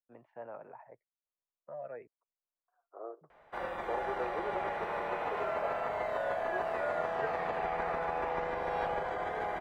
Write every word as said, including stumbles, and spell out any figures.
من سنة ولا حاجة. اه قريب. اه